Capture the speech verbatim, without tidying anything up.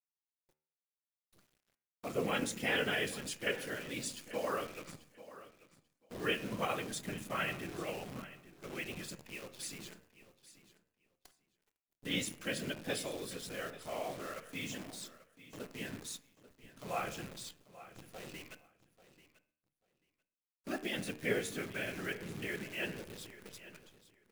Of the ones canonized in Scripture, at least four of them were written while he was confined in Rome, awaiting his appeal to Caesar. These prison epistles, as they are called, are Ephesians, Philippians, Colossians, Philemon. Philippians appears to have been written near the end of his ministry.